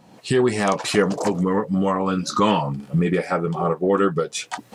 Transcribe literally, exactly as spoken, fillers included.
Here we have Pierre Morland's Gong. Maybe I have them out of order, but